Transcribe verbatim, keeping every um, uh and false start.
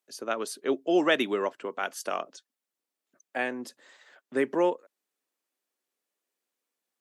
So that was already we're off to a bad start. And they brought